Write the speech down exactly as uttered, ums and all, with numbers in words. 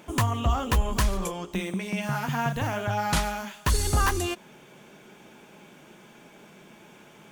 Ọlọ́run tèmi á dára.